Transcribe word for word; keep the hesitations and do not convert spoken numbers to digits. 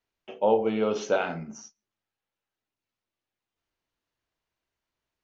over your sands.